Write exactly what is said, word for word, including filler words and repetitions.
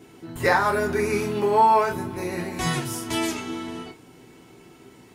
Gotta be more than this.